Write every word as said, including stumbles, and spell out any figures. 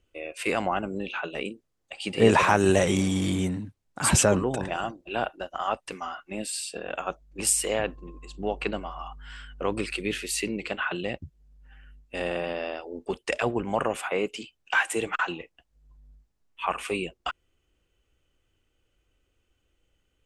فئة معينة من الحلاقين، اكيد هي طبعا الحلاقين. الحلاقين. بس مش احسنت. كلهم يا عم، لا ده انا قعدت مع ناس، قعدت لسه قاعد من اسبوع كده مع راجل كبير في السن كان حلاق. آه وكنت اول مرة في حياتي احترم حلاق، حرفيا.